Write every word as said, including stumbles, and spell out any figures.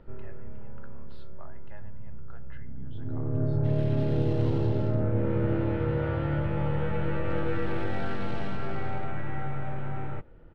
Canadian Girls by Canadian country music artist.